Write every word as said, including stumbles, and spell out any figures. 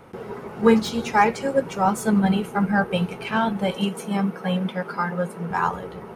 When she tried to withdraw some money from her bank account, the A T M claimed her card was invalid.